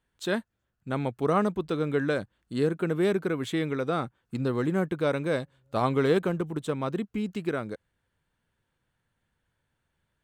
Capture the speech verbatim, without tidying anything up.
ச்சே! நம்ம புராண புத்தகங்கள்ல ஏற்கனவே இருக்குற விஷயங்கள தான் இந்த வெளிநாட்டுக்காரங்க தாங்களே கண்டுபிடிச்ச மாதிரி பீத்திக்கறாங்க.